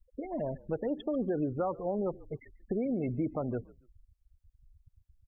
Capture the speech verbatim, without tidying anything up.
Yeah, but actually the result only of extremely deep understanding.